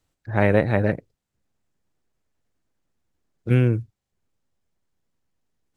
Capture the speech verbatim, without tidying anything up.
Hay đấy, hay đấy. Ừ.